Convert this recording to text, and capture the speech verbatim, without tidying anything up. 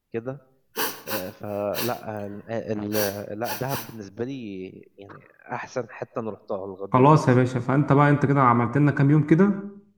كده. آه، فلا ال- ال- لا دهب بالنسبة لي يعني أحسن حتة أنا رحتها لغاية خلاص يا دلوقتي. باشا، فانت بقى انت كده عملت لنا كام يوم كده،